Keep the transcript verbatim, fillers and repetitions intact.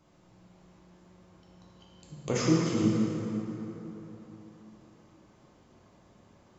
пошути